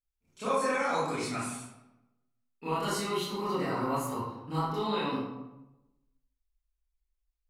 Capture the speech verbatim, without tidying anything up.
京セラがお送りします。私を一言で表すと納豆のような